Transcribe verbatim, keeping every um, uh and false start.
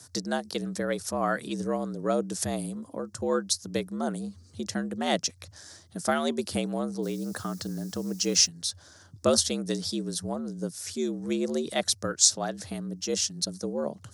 did not get him very far, either on the road to fame or towards the big money. He turned to magic, and finally became one of the leading continental magicians, boasting that he was one of the few really expert sleight-of-hand magicians of the world.